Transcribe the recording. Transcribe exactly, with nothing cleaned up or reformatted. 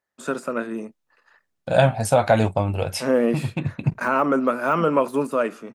اتناشر سنة فيه. اعمل حسابك عليه وقام دلوقتي. ماشي. هعمل هعمل مخزون صيفي.